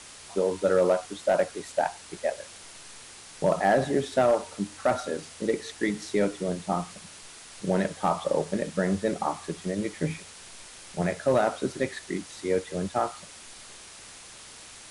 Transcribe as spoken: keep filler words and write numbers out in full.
molecules that are electrostatically stacked together. Well, as your cell compresses, it excretes C O two and toxins. When it pops open, it brings in oxygen and nutrition. When it collapses, it excretes C O two and toxins.